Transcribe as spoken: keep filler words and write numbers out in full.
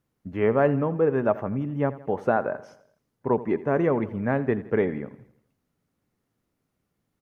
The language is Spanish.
Lleva el nombre de la familia Posadas, propietaria original del predio.